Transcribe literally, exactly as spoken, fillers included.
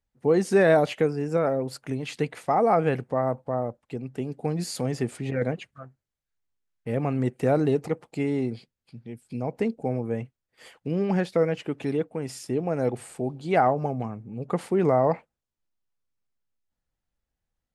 Pois é, acho que às vezes a- os clientes têm que falar, velho, pra, pra- porque não tem condições, refrigerante. Pra- É, mano, meter a letra, porque não tem como, velho. Um restaurante que eu queria conhecer, mano, era o Fogo e Alma, mano. Nunca fui lá, ó.